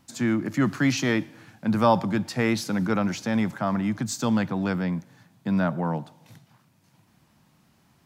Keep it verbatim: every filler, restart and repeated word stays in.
to, if you appreciate and develop a good taste and a good understanding of comedy, you could still make a living in that world.